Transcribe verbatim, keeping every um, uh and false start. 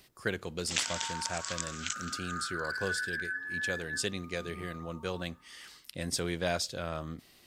critical business functions happen in, in teams who are close to each other and sitting together here in one building. And so we've asked um,